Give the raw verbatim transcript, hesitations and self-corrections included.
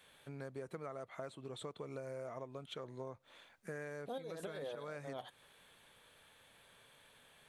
إن بيعتمد على ابحاث ودراسات ولا على الله ان شاء الله؟ آه، لا في لا مثلا لا شواهد؟